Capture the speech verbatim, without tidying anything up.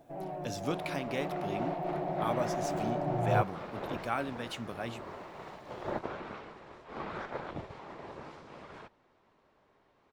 Es wird kein Geld bringen, aber es ist wie Werbung. Und egal in welchem Bereich.